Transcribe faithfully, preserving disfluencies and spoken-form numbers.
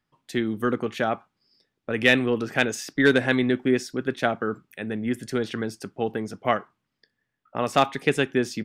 to vertical chop. But again, we'll just kind of spear the heminucleus with the chopper and then use the two instruments to pull things apart. On a softer case like this, you